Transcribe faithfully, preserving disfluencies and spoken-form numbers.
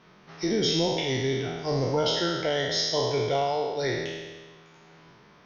It is located on the western banks of the Dal Lake.